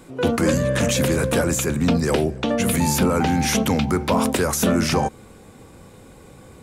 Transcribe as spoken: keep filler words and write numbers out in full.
Au pays, cultiver la terre, les sels minéraux. Je vise la lune, je suis tombé par terre, c'est le genre